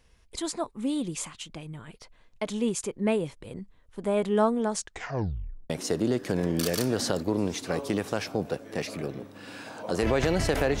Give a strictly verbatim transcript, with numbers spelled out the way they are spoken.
It was not really Saturday night. At least it may have been, for they had long lost... Məqsədilə könüllülərin və Sadqurunun iştirakı ilə flash mob da təşkil olunub. Azərbaycanın səfəri